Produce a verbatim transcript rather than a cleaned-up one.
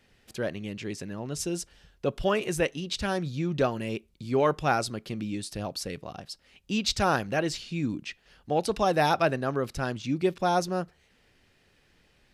threatening injuries and illnesses. The point is that each time you donate, your plasma can be used to help save lives. Each time. That is huge. Multiply that by the number of times you give plasma.